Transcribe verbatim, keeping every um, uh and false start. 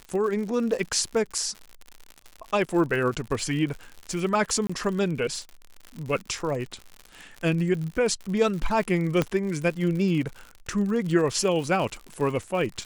For England expects... I forbear to proceed to the maxim tremendous, but trite, and you'd best be unpacking the things that you need to rig yourselves out for the fight.